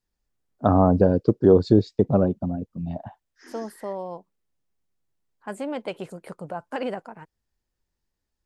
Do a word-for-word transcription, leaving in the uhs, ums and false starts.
ああ、じゃあちょっと予習してから行かないとね。そうそう。初めて聞く曲ばっかりだから。